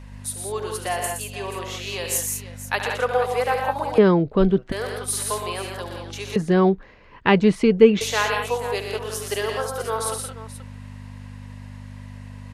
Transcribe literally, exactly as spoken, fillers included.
Os muros das ideologias, a de promover a comunhão quando tantos fomentam divisão, a de se deixar envolver pelos dramas do nosso